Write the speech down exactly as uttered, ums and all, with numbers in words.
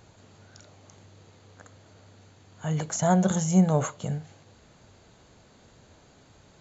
александр зиновкин